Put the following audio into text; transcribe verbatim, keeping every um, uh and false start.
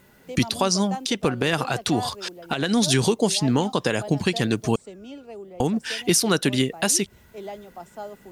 Depuis trois ans, qu'est Paul Bert à Tours. À l'annonce du reconfinement, quand elle a compris qu'elle ne pourrait pas home et son atelier assez